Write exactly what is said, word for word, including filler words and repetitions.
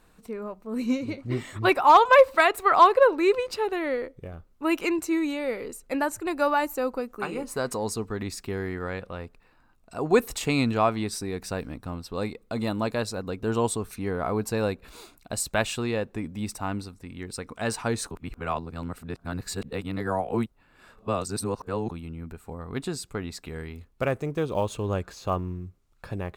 too, hopefully. Like, all of my friends, we're all gonna leave each other. Yeah. Like, in two years. And that's gonna go by so quickly. I guess that's also pretty scary, right? Like, uh, with change, obviously, excitement comes. But, like, again, like I said, like, there's also fear. I would say, like, especially at the, these times of the years, like, as high school, well, this is what you knew before, which is pretty scary. But I think there's also, like, some connect